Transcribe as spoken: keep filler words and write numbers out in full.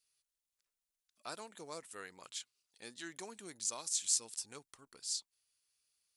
I don't go out very much, and you're going to exhaust yourself to no purpose.